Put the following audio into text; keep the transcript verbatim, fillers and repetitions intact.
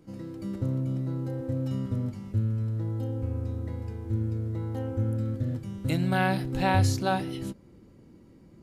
In my past life,